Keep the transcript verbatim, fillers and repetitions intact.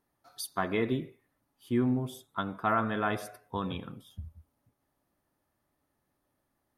spaghetti, hummus and caramelized onions.